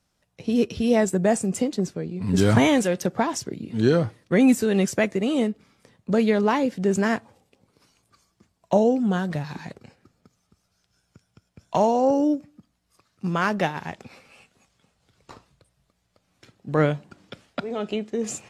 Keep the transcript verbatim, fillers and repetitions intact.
he he has the best intentions for you. His yeah. plans are to prosper you, yeah, bring you to an expected end. But your life does not. Oh my God. Oh my God. Bruh. We gonna keep this?